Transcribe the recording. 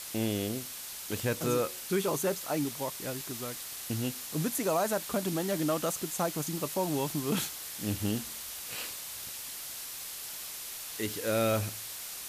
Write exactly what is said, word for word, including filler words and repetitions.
Mhm. Ich hätte... Also, durchaus selbst eingebrockt, ehrlich gesagt. Mhm. Und witzigerweise hat Quantum Mania genau das gezeigt, was ihm gerade vorgeworfen wird. Mhm. Ich, äh...